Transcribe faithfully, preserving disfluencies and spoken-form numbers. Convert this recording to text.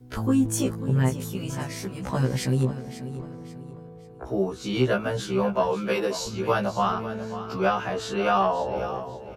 推进。我们来听一下市民朋友的声音。普及人们使用保温杯的习惯的话，主要还是要